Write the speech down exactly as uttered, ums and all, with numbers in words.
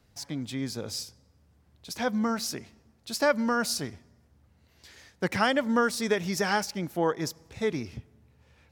asking Jesus, just have mercy. Just have mercy. The kind of mercy that he's asking for is pity.